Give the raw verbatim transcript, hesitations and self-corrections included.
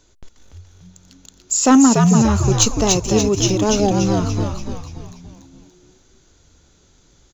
Сама ты нахуй читает ебучий рожон нахуй.